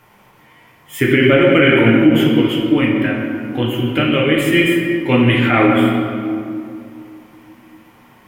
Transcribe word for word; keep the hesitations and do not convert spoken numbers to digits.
Se preparó para el concurso por su cuenta, consultando a veces con Neuhaus.